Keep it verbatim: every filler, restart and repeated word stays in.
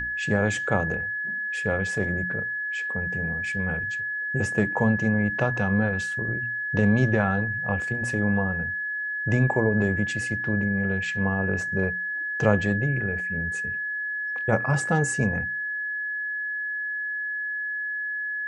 și iarăși cade și iarăși se ridică și continuă și merge. Este continuitatea mersului de mii de ani al ființei umane, dincolo de vicisitudinile și mai ales de tragediile ființei. Iar asta în sine